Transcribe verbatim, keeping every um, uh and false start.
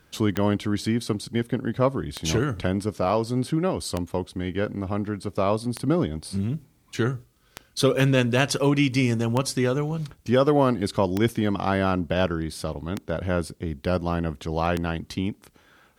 actually going to receive some significant recoveries. You know, sure. Tens of thousands, who knows? Some folks may get in the hundreds of thousands to millions. Mm-hmm. Sure. So, and then that's O D D, and then what's the other one? The other one is called lithium-ion battery settlement. That has a deadline of July nineteenth.